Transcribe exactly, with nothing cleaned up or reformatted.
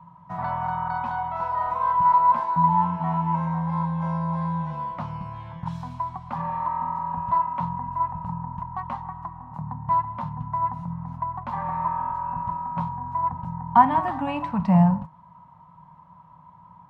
Another great hotel